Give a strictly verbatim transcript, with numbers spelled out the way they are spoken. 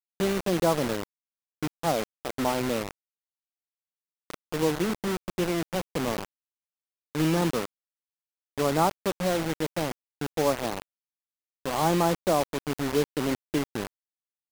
kings and governors because of my name. I will lead you to giving testimony. Remember, you are not to prepare your defense beforehand, for I myself will give you wisdom in speaking.